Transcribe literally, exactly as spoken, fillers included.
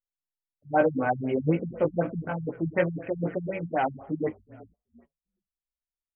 अरे भाई, यही तो करते हैं, तो पीछे बच्चे को करें क्या आप?